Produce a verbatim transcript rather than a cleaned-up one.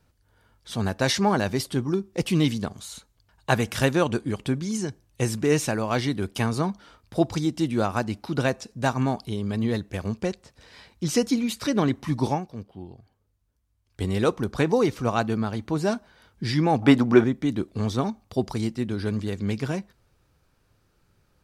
Son attachement à la veste bleue est une évidence. Avec Rêveur de Hurtebise, S B S alors âgé de quinze ans, propriété du haras des Coudrettes d'Armand et Emmanuel Perrompette, il s'est illustré dans les plus grands concours. Pénélope Le Prévost et Flora de Mariposa, jument B W P de onze ans, propriété de Geneviève Maigret,